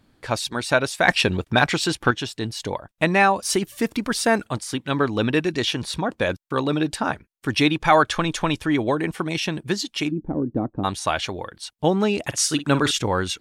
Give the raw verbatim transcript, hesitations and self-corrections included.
customer satisfaction with mattresses purchased in-store. And now, save fifty percent on Sleep Number limited edition smart beds for a limited time. For J D Power twenty twenty-three award information, visit j d power dot com slash awards. Only at Sleep Number stores